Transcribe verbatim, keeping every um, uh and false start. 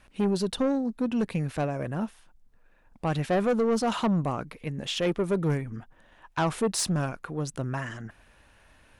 He was a tall, good-looking fellow enough, but if ever there was a humbug in the shape of a groom, Alfred Smirk was the man.